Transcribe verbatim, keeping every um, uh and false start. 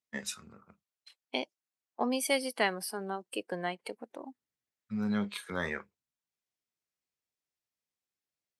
ね、そんなの。え、お店自体もそんな大きくないってこと？そんなに大きくないよ。